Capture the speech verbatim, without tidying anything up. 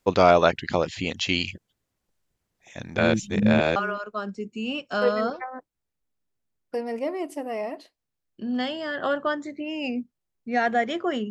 dialect, we call it Fian Chi. And uh, th- uh, और और कौन सी थी अ, कोई मिल गया कोई मिल गया भी अच्छा था यार। नहीं यार और कौन सी थी याद आ रही है कोई